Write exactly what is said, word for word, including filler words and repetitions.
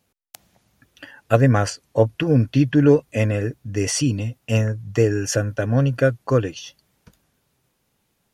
Además, obtuvo un título en el de cine del Santa Monica College.